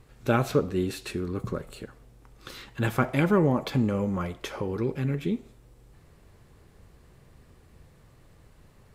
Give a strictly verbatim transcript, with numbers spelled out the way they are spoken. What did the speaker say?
That's what these two look like here. And if I ever want to know my total energy,